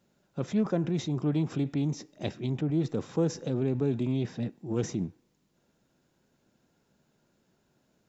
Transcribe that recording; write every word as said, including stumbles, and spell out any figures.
A few countries, including Philippines, have introduced the first available dengue vaccine.